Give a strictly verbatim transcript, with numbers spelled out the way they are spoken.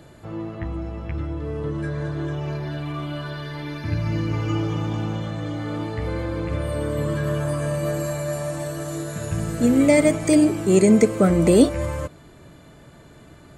இல்லறத்தில் இருந்து கொண்டே